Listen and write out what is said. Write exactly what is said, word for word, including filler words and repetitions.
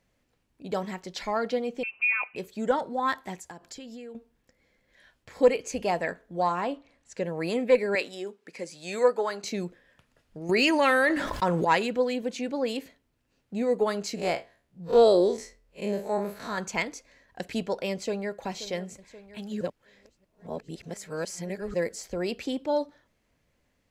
You don't have to charge anything. If you don't want, that's up to you. Put it together. Why? It's going to reinvigorate you because you are going to relearn on why you believe what you believe. You are going to get bold in the form of content of people answering your questions. And you will be Miss Rose, whether it's three people